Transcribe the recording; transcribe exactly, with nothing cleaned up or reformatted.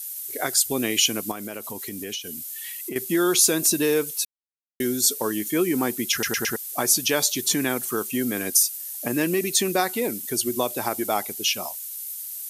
explanation of my medical condition. If you're sensitive to news or you feel you might be triggered, I suggest you tune out for a few minutes and then maybe tune back in because we'd love to have you back at the show.